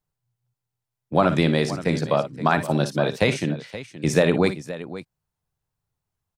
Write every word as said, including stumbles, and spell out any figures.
One of the amazing things about mindfulness meditation is that it wakes